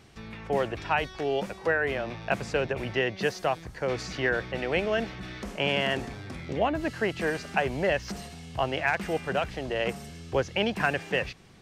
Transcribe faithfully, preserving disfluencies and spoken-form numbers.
for the Tide Pool Aquarium episode that we did just off the coast here in New England. And one of the creatures I missed on the actual production day was any kind of fish.